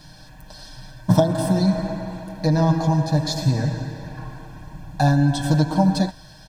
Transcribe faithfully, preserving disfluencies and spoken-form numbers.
Thankfully, in our context here, and for the context